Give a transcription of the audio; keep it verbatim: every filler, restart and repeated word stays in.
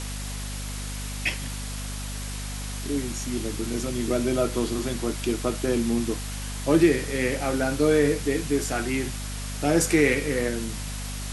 Uy, sí, los lunes son igual de latosos en cualquier parte del mundo. Oye, eh, hablando de, de- de salir, sabes que eh,